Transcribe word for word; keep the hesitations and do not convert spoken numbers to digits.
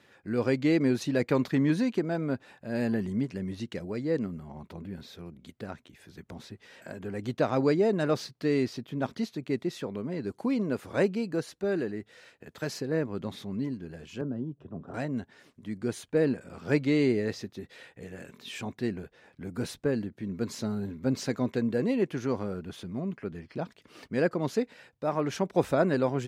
le reggae, mais aussi la country music et même à la limite la musique hawaïenne. On a entendu un solo de guitare qui faisait penser à de la guitare hawaïenne. Alors c'était, c'est une artiste qui a été surnommée The Queen of Reggae Gospel. Elle est très célèbre dans son île de la Jamaïque, donc reine du gospel reggae. Elle, c'était, elle a chanté le, le gospel depuis une bonne, une bonne cinquantaine d'années. Elle est toujours de ce monde, Claudel Clark. Mais elle a commencé par le chant profane. Elle enregistre